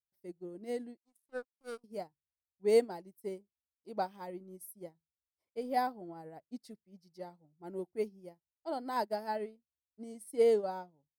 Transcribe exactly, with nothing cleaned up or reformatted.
fegoro n'elu isi oke ehi a wee malite ịgbagharị n'isi ya. Ehi ahụ nwara ịchụpụ ijiji ahụ mana o kweghị ya. Ọ nọ na-agagharị n'isi ewu ahụ